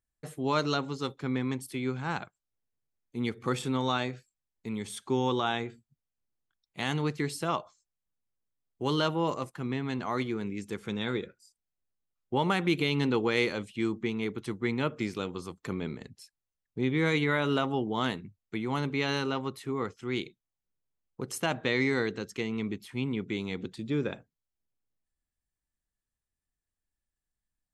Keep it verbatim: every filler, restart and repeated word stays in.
what levels of commitments do you have in your personal life, in your school life, and with yourself? What level of commitment are you in these different areas? What might be getting in the way of you being able to bring up these levels of commitment? Maybe you're, you're at level one, but you want to be at a level two or three. What's that barrier that's getting in between you being able to do that?